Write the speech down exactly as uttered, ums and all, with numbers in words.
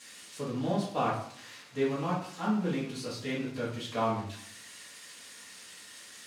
For the most part, they were not unwilling to sustain the Turkish government.